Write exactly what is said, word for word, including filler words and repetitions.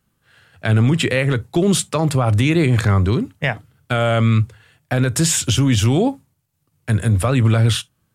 En dan moet je eigenlijk constant waarderingen gaan doen. Ja. Um, en het is sowieso, en, en valuebeleggers